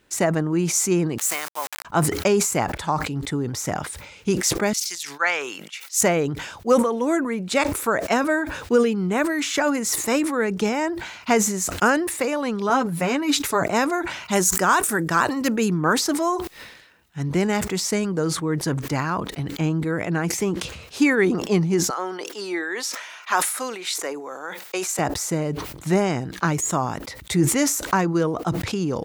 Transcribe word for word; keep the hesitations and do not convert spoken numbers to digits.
seven, we see an example of Asaph talking to himself. He expressed his rage, saying, "Will the Lord reject forever? Will he never show his favor again? Has his unfailing love vanished forever? Has God forgotten to be merciful?" And then after saying those words of doubt and anger, and I think hearing in his own ears how foolish they were, Asaph said, "Then I thought, to this I will appeal.